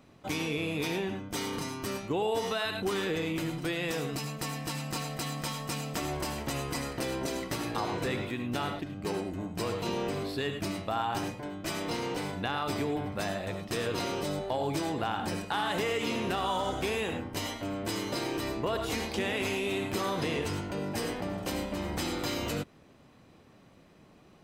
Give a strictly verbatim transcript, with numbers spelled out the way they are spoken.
Go back where you've been. I begged you not to go, but you said goodbye. Now you're back telling all your lies. I hear you knocking, but you can't come in.